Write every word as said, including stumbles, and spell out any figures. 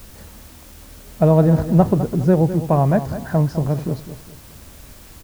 الوغ غادي ناخذ زيرو في البارامتر نحاول نصغر شويه.